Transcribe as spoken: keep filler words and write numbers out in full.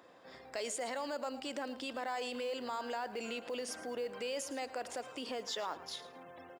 कई शहरों में बम की धमकी भरा ईमेल मामला, दिल्ली पुलिस पूरे देश में कर सकती है जांच।